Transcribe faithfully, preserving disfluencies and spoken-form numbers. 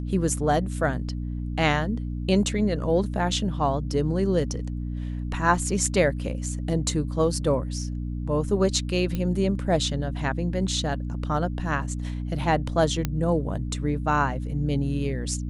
He was led front, and, entering an old-fashioned hall dimly lighted, past a staircase and two closed doors, both of which gave him the impression of having been shut upon a past it had pleasured no one to revive in many years.